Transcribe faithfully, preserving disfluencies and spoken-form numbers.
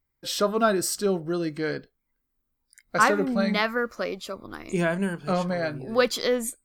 Shovel Knight is still really good. I started I've playing... never played Shovel Knight. Yeah, I've never played oh, Shovel Knight. Oh, man. Which is